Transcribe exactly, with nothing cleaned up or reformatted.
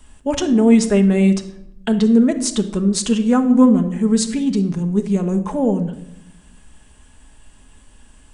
What a noise they made, and in the midst of them stood a young woman who was feeding them with yellow corn.